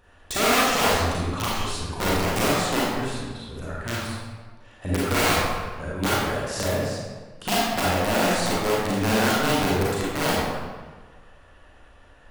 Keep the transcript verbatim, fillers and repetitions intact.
So I tried to accomplish the goal of one percent with our council. And the crowd that we read says, keep by that support and then I'll be able to go.